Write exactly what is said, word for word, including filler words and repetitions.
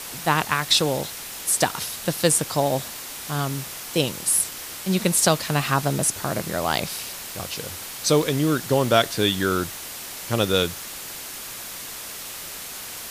that actual stuff, the physical um, things. And you can still kind of have them as part of your life. Gotcha. So, and you were going back to your kind of the